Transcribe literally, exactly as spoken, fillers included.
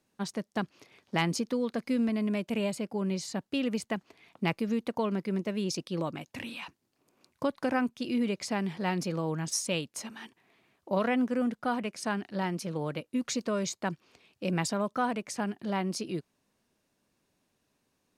astetta, länsituulta kymmenen metriä sekunnissa, pilvistä, näkyvyyttä kolmekymmentäviisi kilometriä. Kotkarankki yhdeksän, länsilounas seitsemän. Orrengrund kahdeksan, länsiluode yksitoista, Emäsalo kahdeksan, länsi yksi.